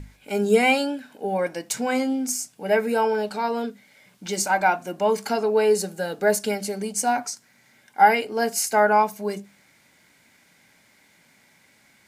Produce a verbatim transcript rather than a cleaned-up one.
and Yang, or the twins, whatever y'all want to call them. Just, I got the both colorways of the breast cancer elite socks. Alright, let's start off with